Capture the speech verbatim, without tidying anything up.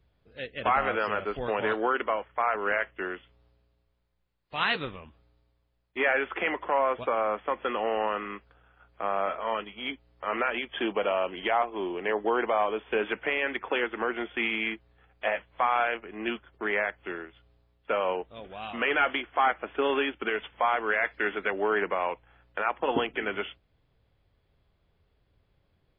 At five about, of them uh, at this point. They're worried about five reactors. Five of them? Yeah, I just came across uh, something on uh, on U um, not YouTube, but um, Yahoo, and they're worried about. It says Japan declares emergency at five nuke reactors. So oh, wow. It may not be five facilities, but there's five reactors that they're worried about. And I'll put a link in the just.